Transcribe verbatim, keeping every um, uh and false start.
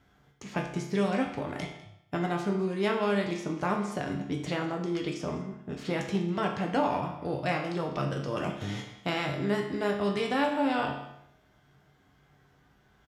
faktiskt röra på mig. Jag menar, från början var det liksom dansen. Vi tränade ju liksom flera timmar per dag och även jobbade då. då. Mm. Eh, men, men, och det där har jag